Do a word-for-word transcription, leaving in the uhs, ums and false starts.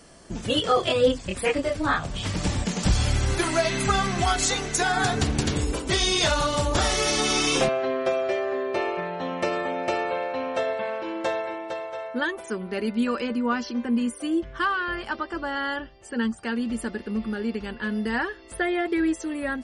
V O A Executive Lounge. Direct from Washington, V O A. Langsung dari V O A di Washington D C. Hai, apa kabar? Senang sekali bisa bertemu kembali dengan Anda. Saya Dewi Sulian.